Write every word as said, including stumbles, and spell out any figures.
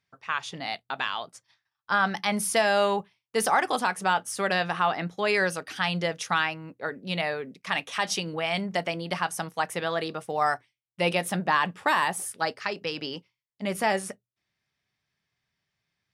passionate about. Um, and so this article talks about sort of how employers are kind of trying or, you know, kind of catching wind that they need to have some flexibility before they get some bad press like Kyte Baby. And it says,